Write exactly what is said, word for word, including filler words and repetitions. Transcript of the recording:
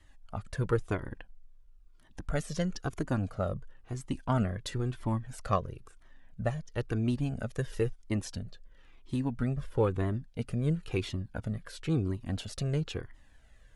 October third. The president of the Gun Club has the honor to inform his colleagues that at the meeting of the fifth instant, he will bring before them a communication of an extremely interesting nature.